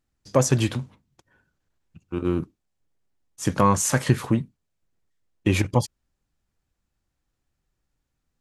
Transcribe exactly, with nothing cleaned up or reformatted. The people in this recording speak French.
C'est pas ça du tout. Euh, c'est un sacré fruit. Et je pense